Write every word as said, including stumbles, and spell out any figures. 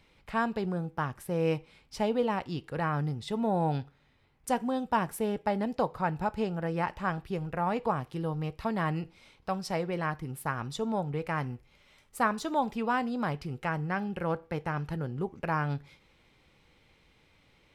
ข้ามไปเมืองปากเซใช้เวลาอีกราวหนึ่งชั่วโมงจากเมืองปากเซไปน้ำตกคอนพระเพงระยะทางเพียงร้อยกว่ากิโลเมตรเท่านั้นต้องใช้เวลาถึงสามชั่วโมงด้วยกันสามชั่วโมงที่ว่านี้หมายถึงการนั่งรถไปตามถนนลูกรัง